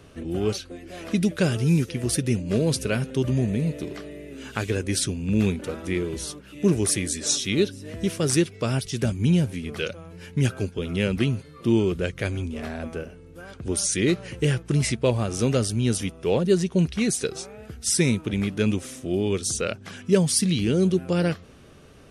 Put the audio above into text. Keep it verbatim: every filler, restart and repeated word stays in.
amor e do carinho que você demonstra a todo momento. Agradeço muito a Deus por você existir e fazer parte da minha vida, me acompanhando em toda a caminhada. Você é a principal razão das minhas vitórias e conquistas, sempre me dando força e auxiliando para